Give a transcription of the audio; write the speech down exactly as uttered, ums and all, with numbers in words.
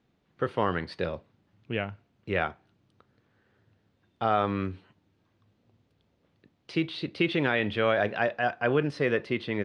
Performing still. Yeah. Yeah. Um, teach, teaching I enjoy. I, I, I wouldn't say that teaching